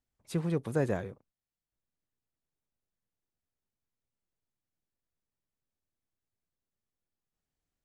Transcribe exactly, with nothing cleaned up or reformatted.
几乎就不在家用。